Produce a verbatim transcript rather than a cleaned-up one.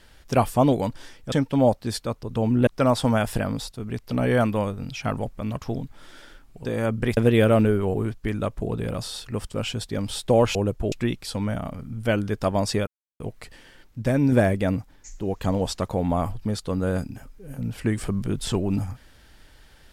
straffa någon. Det är symptomatiskt att de länderna som är främst, för britterna är ju ändå en kärnvapennation. Det är levererar nu och utbildar på deras luftvärnssystem Starship på Streak som är väldigt avancerat, och den vägen då kan åstadkomma åtminstone en flygförbudszon.